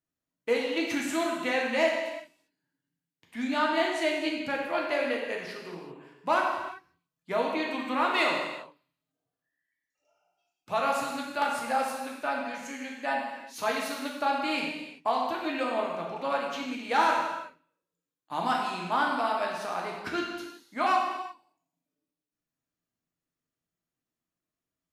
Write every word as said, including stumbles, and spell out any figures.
elli küsur devlet, dünyanın en zengin petrol devletleri şudur bu. Bak, Yahudi'yi durduramıyor. Parasızlıktan, silahsızlıktan, güçsüzlükten, sayısızlıktan değil. altı milyon orada, burada var iki milyar. Ama iman ve amel salih kıt yok.